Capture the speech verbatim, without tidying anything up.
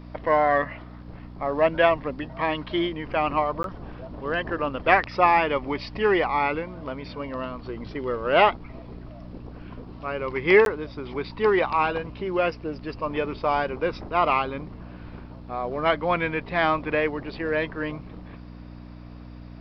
For our, our rundown from Big Pine Key, Newfound Harbor. We're anchored on the backside of Wisteria Island. Let me swing around so you can see where we're at. Right over here, this is Wisteria Island. Key West is just on the other side of this that island. Uh, we're not going into town today, we're just here anchoring